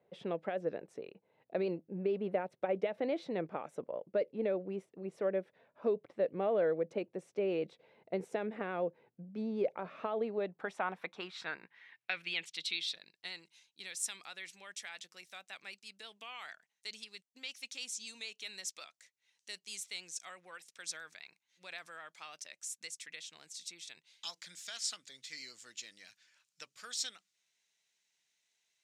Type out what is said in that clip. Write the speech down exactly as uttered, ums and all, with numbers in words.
traditional presidency. I mean, maybe that's by definition impossible. But, you know, we we sort of hoped that Mueller would take the stage and somehow be a Hollywood personification of the institution. And, you know, some others more tragically thought that might be Bill Barr, that he would make the case you make in this book, that these things are worth preserving, whatever our politics, this traditional institution. I'll confess something to you, Virginia. The person